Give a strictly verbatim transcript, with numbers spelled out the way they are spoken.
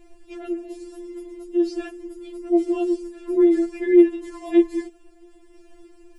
Is that the most period in your life?